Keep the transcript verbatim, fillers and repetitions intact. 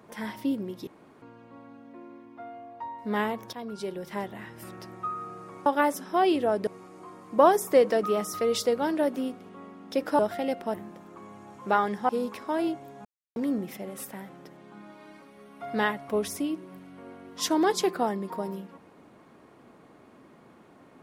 تحویل میگیره. مرد کمی جلوتر رفت. کاغذهایی را داد. باز تعدادی از فرشتگان را دید که داخل پاند و آنها کیک‌هایی زمین می‌فرستند. مرد پرسید: شما چه کار می‌کنید؟